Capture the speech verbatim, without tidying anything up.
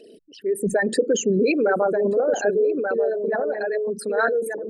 ich will jetzt nicht sagen typischen Leben, aber sagen typischen also Leben, aber wir haben ja sehr funktionales